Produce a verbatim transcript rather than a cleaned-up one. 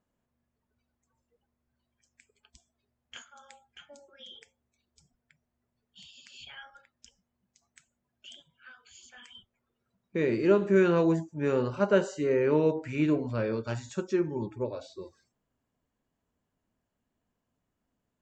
complete shouting outside. 예, 이런 표현 하고 싶으면 하다시예요, 비동사예요. 다시 첫 질문으로 돌아갔어.